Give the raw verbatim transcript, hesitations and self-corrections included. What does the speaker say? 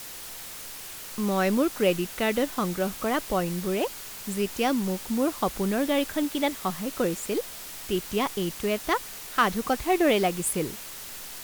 মই মোৰ ক্ৰেডিট কাৰ্ডত সংগ্ৰহ কৰা পইণ্টবোৰে যেতিয়া মোক মোৰ সপোনৰ গাড়ীখন কিনাত সহায় কৰিছিল তেতিয়া এইটো এটা সাধুকথাৰ দৰে লাগিছিল।